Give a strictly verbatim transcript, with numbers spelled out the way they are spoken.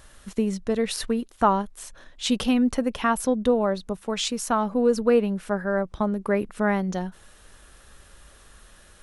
With these bittersweet thoughts, she came to the castle doors before she saw who was waiting for her upon the great veranda.